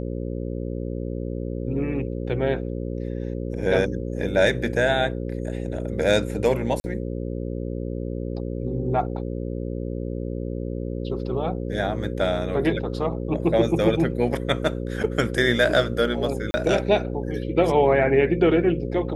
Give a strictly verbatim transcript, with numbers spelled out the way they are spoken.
امم تمام. آه، كمل. اللعيب بتاعك احنا بقى في الدوري المصري؟ لا. شفت بقى؟ إيه يا عم انت، انا قلت لك فاجئتك صح؟ خمس دوريات الكبرى. قلت لي لا في الدوري المصري قلت لا. لك لا، هو مش في ده، هو يعني هي دي الدوريات اللي بتتكوكب